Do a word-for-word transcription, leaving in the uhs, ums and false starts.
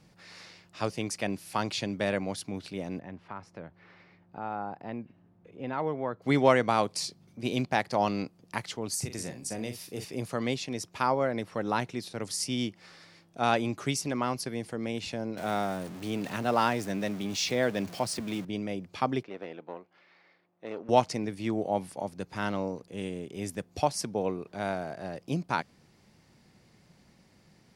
how things can function better, more smoothly, and, and faster. Uh, and in our work, we worry about the impact on actual citizens. And if, if information is power, and if we're likely to sort of see uh, increasing amounts of information uh, being analyzed and then being shared and possibly being made publicly available, uh, what, in the view of, of the panel, uh, is the possible uh, uh, impact